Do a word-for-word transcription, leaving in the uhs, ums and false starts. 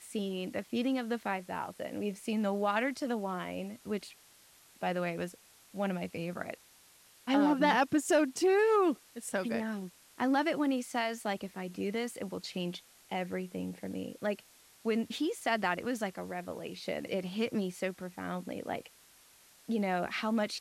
seen the feeding of the five thousand. We've seen the water to the wine, which, by the way, was one of my favorites. I um, love that episode too. It's so good. I know. I love it when he says, like, if I do this, it will change everything for me. Like, when he said that, it was like a revelation. It hit me so profoundly. Like, you know, how much